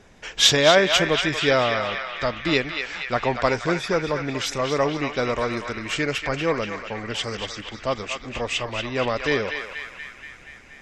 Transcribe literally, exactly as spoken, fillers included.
Se ha hecho noticia también la comparecencia de la administradora única de Radio Televisión Española en el Congreso de los Diputados, Rosa María Mateo,